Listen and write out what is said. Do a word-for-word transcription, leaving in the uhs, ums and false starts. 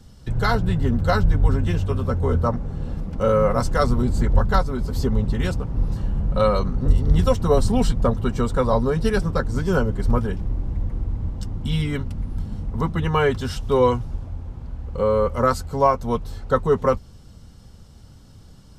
Каждый день, каждый божий день что-то такое там э, рассказывается и показывается, всем интересно. Э, не, не то, чтобы слушать там, кто что сказал, но интересно так, за динамикой смотреть. И вы понимаете, что э, расклад, вот какой процесс